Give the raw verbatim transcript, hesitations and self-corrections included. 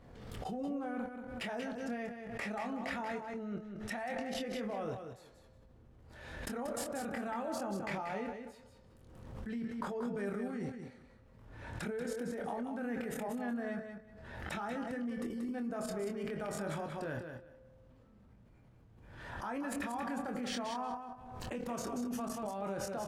Hunger, Kälte, Krankheiten, tägliche Gewalt. Trotz der Grausamkeit blieb Kolbe ruhig, tröstete andere Gefangene, teilte mit ihnen das wenige, das er hatte. Eines Tages da geschah etwas Unfassbares, da